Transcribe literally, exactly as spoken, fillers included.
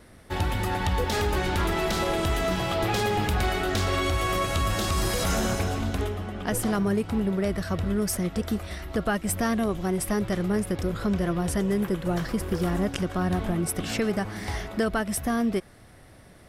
السلام علیکم. لومړی د خبرونو سرټکی. د پاکستان او افغانستان ترمنځ د تورخم دروازه نن د دوه اړخیز تجارت لپاره پرانستل شوې ده. د پاکستان د